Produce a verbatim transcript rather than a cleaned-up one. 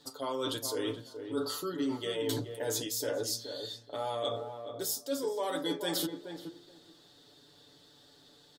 college. It's a recruiting game, as he says. Uh, this does a lot of good things for